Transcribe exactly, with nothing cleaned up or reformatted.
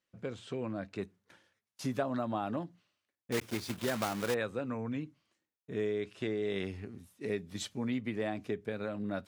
persona che ci dà una mano, eh, che si chiama Andrea Zanoni, eh, che è disponibile anche per una